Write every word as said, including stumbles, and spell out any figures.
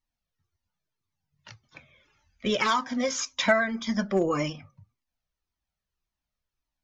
The alchemist turned to the boy.